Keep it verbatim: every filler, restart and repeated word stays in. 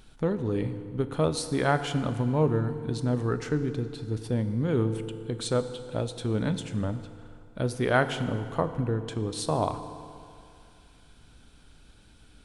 Thirdly, because the action of a motor is never attributed to the thing moved, except as to an instrument, as the action of a carpenter to a saw.